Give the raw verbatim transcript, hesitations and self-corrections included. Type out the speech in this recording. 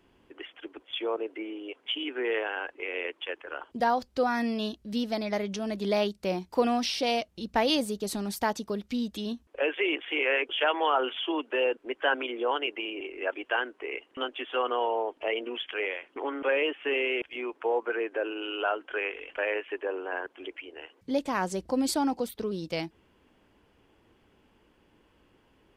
distribuzione di cibi eccetera. Da otto anni vive nella regione di Leyte. Conosce i paesi che sono stati colpiti? Eh sì, sì, eh, siamo al sud, eh, metà milioni di abitanti, non ci sono eh, industrie. Un paese più povero dell'altro paese delle Filippine. Le case come sono costruite?